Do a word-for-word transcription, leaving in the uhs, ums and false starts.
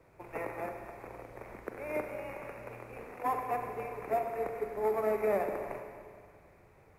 seventeen, again.